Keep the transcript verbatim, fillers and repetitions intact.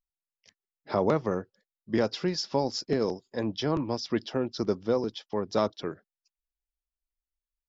However, Beatrice falls ill and John must return to the village for a doctor.